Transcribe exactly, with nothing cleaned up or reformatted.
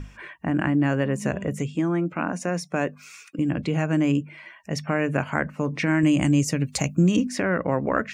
And I know that it's a it's a healing process, but, you know, do you have any, as part of the Heartful journey, any sort of techniques or, or workshops